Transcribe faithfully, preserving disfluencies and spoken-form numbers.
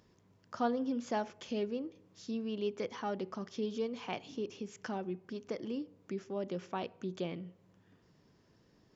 Calling himself Kevin he related how the Caucasian had hit his car repeatedly before the fight began